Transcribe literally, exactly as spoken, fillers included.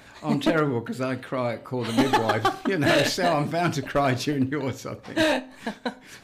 I'm terrible because I cry at Call the Midwife, you know, so I'm bound to cry during yours, I think.